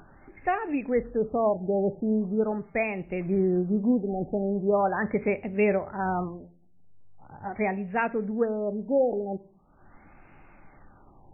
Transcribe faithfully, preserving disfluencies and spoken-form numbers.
Stavi questo esordio così dirompente di, di Gudmundsson in viola, anche se è vero ha, ha realizzato due rigori.